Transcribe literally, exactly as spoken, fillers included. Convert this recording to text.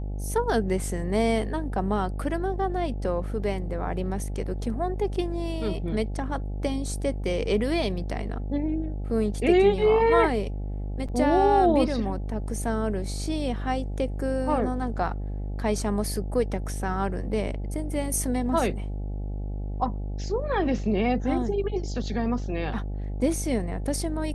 そうですね。なんかまあ車がないと不便ではありますけど、基本的にうんうん。めっちゃ発展してて エルエー みたいなえ雰囲気的には、えはい。めっちゃおー、ビル知ら、もたくさんあるし、ハイテクはい、のなんか会社もすっごいたくさんあるんで、全然住めまはい。すね。あ、そうなんですね。全はい。然イメージと違いますね。あ、ですよね。私も